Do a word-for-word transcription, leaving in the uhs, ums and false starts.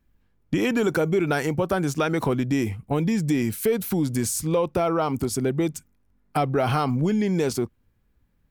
The Eid al-Kabir na important Islamic holiday. On this day, faithfuls dey slaughter ram to celebrate Abraham willingness to